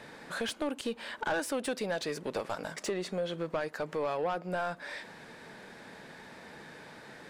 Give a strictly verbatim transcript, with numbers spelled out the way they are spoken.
Sznurki, ale są ciut inaczej zbudowane. Chcieliśmy, żeby bajka była ładna.